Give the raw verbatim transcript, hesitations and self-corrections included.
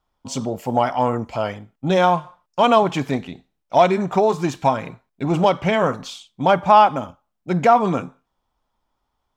responsible for my own pain. Now, I know what you're thinking. I didn't cause this pain. It was my parents, my partner, the government.